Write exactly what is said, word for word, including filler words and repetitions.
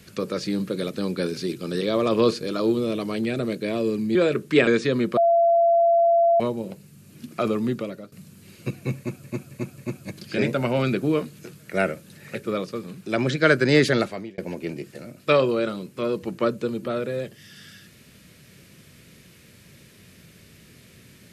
Esto está siempre que la tengo que decir. Cuando llegaba a las doce, a la una de la mañana me quedaba dormido del piano. Me decía mi padre, vamos a dormir para la casa. Pianista más joven de Cuba. Claro. Esto de la salsa, ¿no? La música la teníais en la familia, como quien dice, ¿no? Todo eran, todo por parte de mi padre.